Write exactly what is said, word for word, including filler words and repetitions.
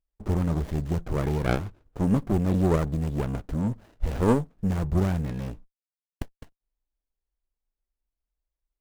gũkorwo na gũcenjia kwa rĩera kuma kwĩna riũa nginyagia matu, heho na mbura nene.